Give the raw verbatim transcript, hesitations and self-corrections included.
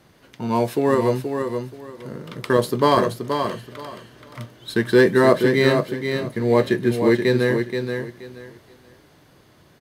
on all four of them, four of them uh, across the bottom. Across the bottom. Six eight drops again. Again. You can watch it just wick in there. Wick in there.